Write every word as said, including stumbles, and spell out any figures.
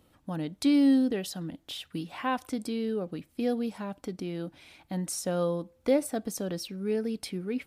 want to do. There's so much we have to do or we feel we have to do. And so this episode is really to